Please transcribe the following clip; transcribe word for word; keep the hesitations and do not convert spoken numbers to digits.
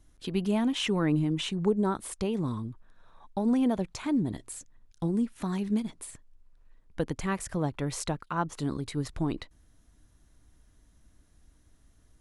She began assuring him she would not stay long. Only another ten minutes. Only five minutes. But the tax collector stuck obstinately to his point.